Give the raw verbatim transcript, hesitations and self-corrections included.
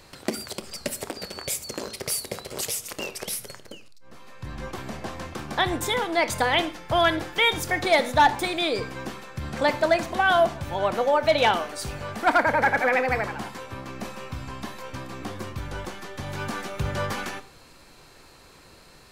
Until next time on Vids for Kids dot T V. Click the links below for more videos.